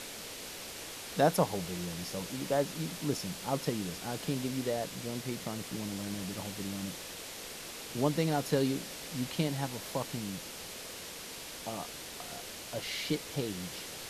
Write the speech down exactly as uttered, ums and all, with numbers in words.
That's a whole video in itself. You guys, you, listen, I'll tell you this. I can't give you that. Join Patreon if you want to learn. I did a whole video on it. One thing I'll tell you, you can't have a fucking, uh, a shit page